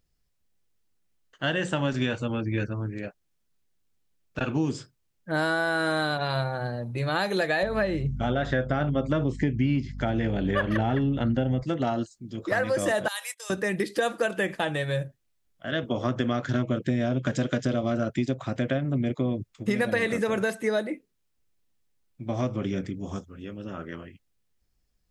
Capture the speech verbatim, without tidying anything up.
अरे समझ गया समझ गया समझ गया। तरबूज। हाँ, दिमाग लगाए हो भाई। काला शैतान मतलब उसके बीज काले वाले, और लाल अंदर मतलब लाल जो यार खाने वो का होता है। शैतानी तो होते हैं, डिस्टर्ब करते हैं खाने में। अरे बहुत दिमाग खराब करते हैं यार, कचर कचर आवाज आती है जब खाते टाइम, तो मेरे को थी थूकने ना का मन पहली करता है। जबरदस्ती वाली। बहुत बढ़िया थी, बहुत बढ़िया, मजा आ गया भाई।